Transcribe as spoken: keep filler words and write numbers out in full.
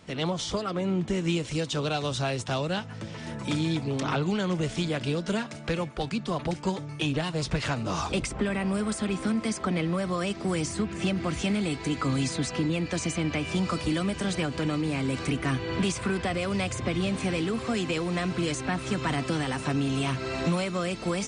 Tenemos solamente dieciocho grados a esta hora y alguna nubecilla que otra, pero poquito a poco irá despejando. Explora nuevos horizontes con el nuevo E Q E Sub cien por ciento eléctrico y sus quinientos sesenta y cinco kilómetros de autonomía eléctrica. Disfruta de una experiencia de lujo y de un amplio espacio para toda la familia. Nuevo E Q E